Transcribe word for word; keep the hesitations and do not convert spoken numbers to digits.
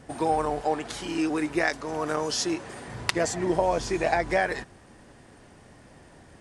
Going on on the kid, what he got going on, shit. Got some new hard shit that I got it.